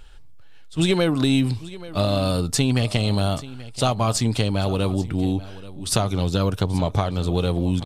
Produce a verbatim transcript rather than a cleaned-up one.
So we was getting ready to leave. Uh, the team had came out. Softball team came out. Whatever. Whoop de whoop. We was talking. I was there with a couple of my partners or whatever. We was